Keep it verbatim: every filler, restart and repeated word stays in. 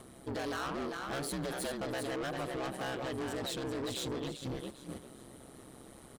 dollars. Ensuite de ça, probablement, il va falloir faire des achats de machinerie.